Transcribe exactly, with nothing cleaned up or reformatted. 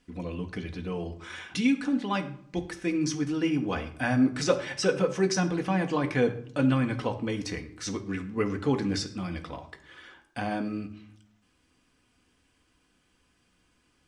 you want to look at it at all. Do you kind of like book things with leeway? Because um, so, for, for example, if I had like a, a nine o'clock meeting, because we're, we're recording this at nine o'clock, um,